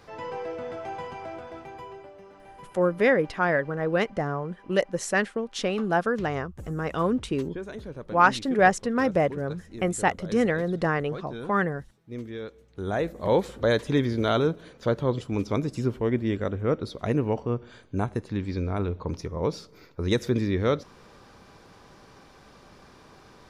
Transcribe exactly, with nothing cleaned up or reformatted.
For very tired when I went down, lit the central chain lever lamp and my own too, washed and dressed in my bedroom, and sat to dinner in the dining hall corner. Nehmen wir live auf bei der Televisionale zwanzig fünfundzwanzig. Diese Folge, die ihr gerade hört, ist so eine Woche nach der Televisionale kommt sie raus. Also jetzt, wenn ihr sie hört.